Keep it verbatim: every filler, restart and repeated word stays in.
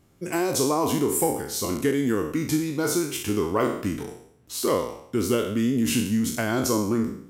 Ads allows you to focus on getting your B two B message to the right people. So, does that mean you should use ads on LinkedIn?